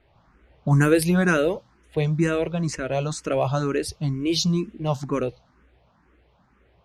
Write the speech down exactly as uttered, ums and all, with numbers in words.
Una vez liberado, fue enviado a organizar a los trabajadores en Nizhni Nóvgorod.